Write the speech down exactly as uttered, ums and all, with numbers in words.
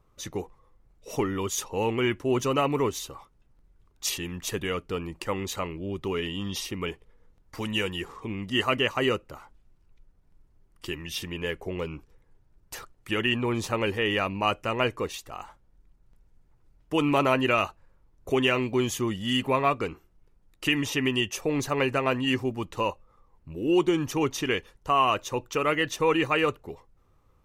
지고 홀로 성을 보전함으로써 침체되었던 경상우도의 인심을 분연히 흥기하게 하였다. 김시민의 공은 특별히 논상을 해야 마땅할 것이다. 뿐만 아니라 곤양군수 이광학은 김시민이 총상을 당한 이후부터 모든 조치를 다 적절하게 처리하였고